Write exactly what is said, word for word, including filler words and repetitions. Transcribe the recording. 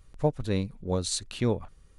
property was secure.